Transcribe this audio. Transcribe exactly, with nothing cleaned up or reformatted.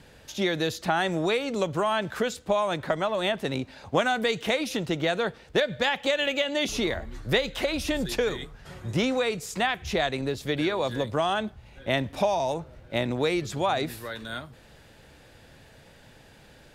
Last year this time, Wade, LeBron, Chris Paul, and Carmelo Anthony went on vacation together. They're back at it again this year. Vacation two. D-Wade Snapchatting this video of LeBron and Paul and Wade's wife. Right now.